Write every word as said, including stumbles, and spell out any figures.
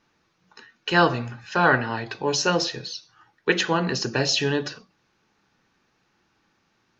Kelvin, Fahrenheit or Celsius? Which one is the best unit?